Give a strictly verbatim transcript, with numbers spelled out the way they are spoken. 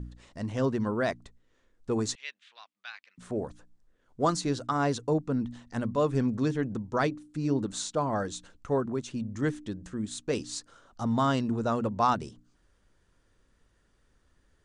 and held him erect, though his head flopped back and forth. Once his eyes opened, and above him glittered the bright field of stars toward which he drifted through space, a mind without a body.